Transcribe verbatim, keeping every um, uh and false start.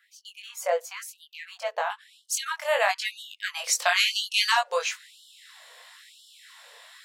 degree Celsius સુધી આવી જતા સમગ્ર રાજ્યની અનેક સ્થળે લીધેલા બુશફાયર